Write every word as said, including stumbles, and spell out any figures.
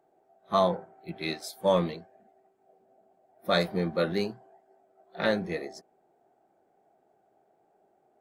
how it is forming five member ring, and there is